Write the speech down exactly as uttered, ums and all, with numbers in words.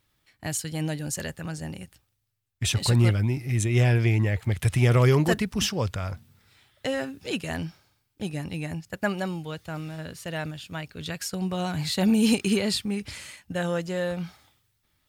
ez, hogy én nagyon szeretem a zenét. És, és akkor, akkor nyilván jelvények, meg tehát ilyen rajongó tehát, típus voltál? Ö, igen, igen, igen. Tehát nem, nem voltam szerelmes Michael Jacksonba, semmi ilyesmi, de hogy,